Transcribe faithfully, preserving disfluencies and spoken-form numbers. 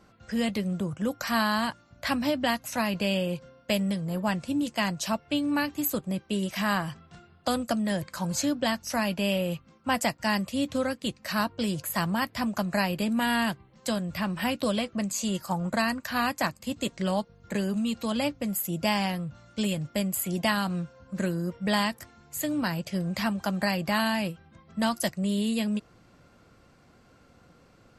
เพื่อดึงดูดลูกค้าทำให้ Black Friday เป็นหนึ่งในวันที่มีการช้อปปิ้งมากที่สุดในปีค่ะต้นกำเนิดของชื่อ Black Friday มาจากการที่ธุรกิจค้าปลีกสามารถทำกำไรได้มากจนทำให้ตัวเลขบัญชีของร้านค้าจากที่ติดลบหรือมีตัวเลขเป็นสีแดงเปลี่ยนเป็นสีดำหรือ Black ซึ่งหมายถึงทำกำไรได้นอกจากนี้ยังมี